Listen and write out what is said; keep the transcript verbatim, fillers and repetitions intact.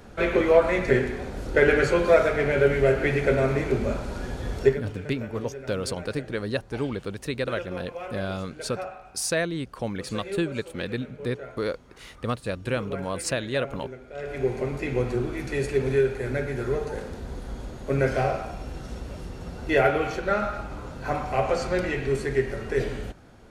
कोई और नहीं थे, पहले मैं सोच रहा था कि मैं रवि वाजपेयी जी का नाम नहीं लूँगा. Hade bingolotter och sånt. Jag tyckte det var jätteroligt och det triggade verkligen mig. Så att sälj kom liksom naturligt för mig. Det, det, det var inte så att jag drömde om att vara en säljare på något.